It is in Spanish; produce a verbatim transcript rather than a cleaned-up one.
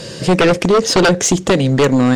Dije que el script solo existe en invierno.